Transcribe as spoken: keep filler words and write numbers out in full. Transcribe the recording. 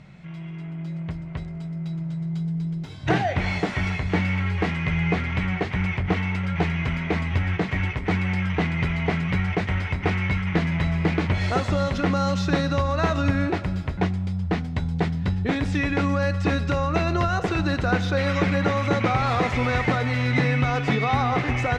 Un soir je marchais dans la rue, une silhouette dans le noir se détachait, revenait dans un bar, son air fatigué m'attira, sa